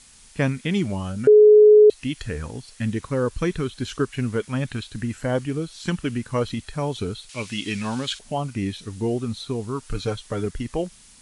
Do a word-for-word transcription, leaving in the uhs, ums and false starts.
Can anyone details and declare Plato's description of Atlantis to be fabulous simply because he tells us of the enormous quantities of gold and silver possessed by the people?